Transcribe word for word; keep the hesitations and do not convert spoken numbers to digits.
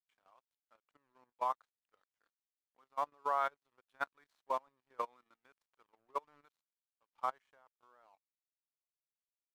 house, a two-room box structure, was on the rise of a gently swelling hill in the midst of a wilderness of high chaparral.